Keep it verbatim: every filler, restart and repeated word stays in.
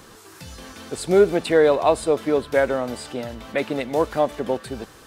The smooth material also feels better on the skin, making it more comfortable to the